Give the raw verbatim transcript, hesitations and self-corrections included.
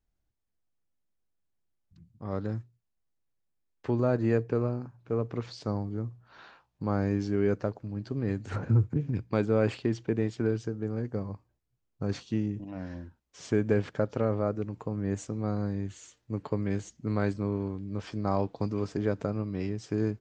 Olha, pularia pela, pela profissão, viu? Mas eu ia estar com muito medo. Mas eu acho que a experiência deve ser bem legal. Acho que É, você deve ficar travado no começo, mas no começo, mas no, no final, quando você já tá no meio, você